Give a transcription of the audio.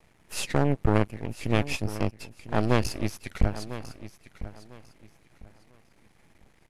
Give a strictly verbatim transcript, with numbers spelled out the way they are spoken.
Strong border selection set, unless is the class.